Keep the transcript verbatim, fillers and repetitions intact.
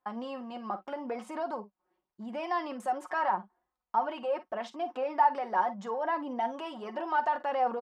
ನೀವು ನಿಮ್ಮ ಮಕ್ಕಳನ್ನ ಬೆಳೆಸಿರೋದು ಇದೇನಾ ನಿಮ್ಮ ಸಂಸ್ಕಾರ? ಅವರಿಗೆ ಪ್ರಶ್ನೆ ಕೇಳ್ದಾಗ್ಲೆಲ್ಲ ಜೋರಾಗಿ ನಂಗೆ ಎದುರು ಮಾತಾಡ್ತಾರೆ ಅವರು.